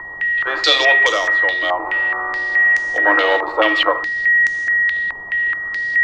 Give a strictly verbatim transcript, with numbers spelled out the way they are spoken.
Finns det en låt på den som, om man nu har bestämt sig